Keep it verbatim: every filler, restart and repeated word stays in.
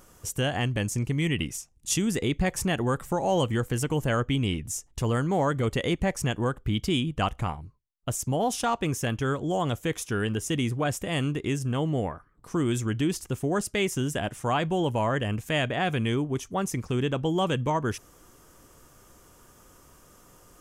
Bethesda and Benson communities. Choose Apex Network for all of your physical therapy needs. To learn more, go to apex network p t dot com. A small shopping center, long a fixture in the city's West End, is no more. Cruise reduced the four spaces at Fry Boulevard and Fab Avenue, which once included a beloved barbershop.